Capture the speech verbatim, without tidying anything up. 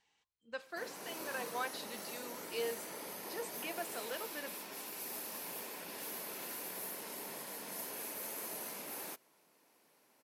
The first thing that I want you to do is just give us a little bit of